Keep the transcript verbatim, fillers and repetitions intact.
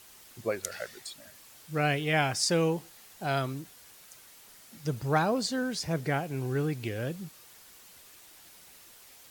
the Blazor hybrid snare. Right. Yeah. So um, the browsers have gotten really good